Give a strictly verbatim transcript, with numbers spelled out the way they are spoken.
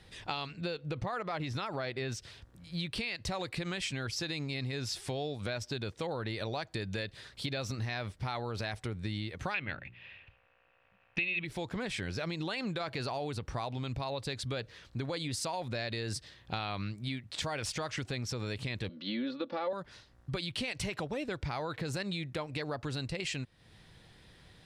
Um, the, the part about he's not right is you can't tell a commissioner sitting in his full vested authority, elected, that he doesn't have powers after the primary. They need to be full commissioners. I mean, lame duck is always a problem in politics, but the way you solve that is um, you try to structure things so that they can't abuse the power, but you can't take away their power because then you don't get representation.